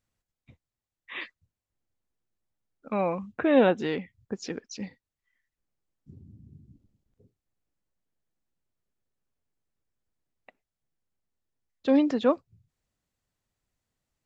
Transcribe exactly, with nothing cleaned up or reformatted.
어, 큰일 나지. 그치, 그치. 좀 힌트 줘?